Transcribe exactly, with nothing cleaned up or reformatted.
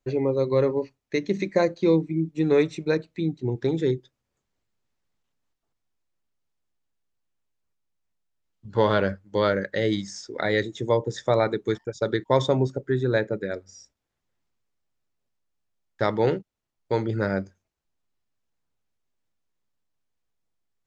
mas agora eu vou ter que ficar aqui ouvindo de noite Blackpink, não tem jeito. Bora, bora, é isso. Aí a gente volta a se falar depois pra saber qual sua música predileta delas. Tá bom? Combinado.